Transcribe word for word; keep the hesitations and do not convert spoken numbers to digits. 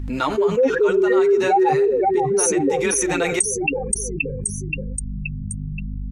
ನಮ್ಮ ಅಂಗಡಿ ಕಳ್ತನ ಆಗಿದೆ ಅಂದ್ರೆ ಪಿತ್ತ ನೆತ್ತಿಗೇರ್ಸಿದೆ ನಂಗೆ.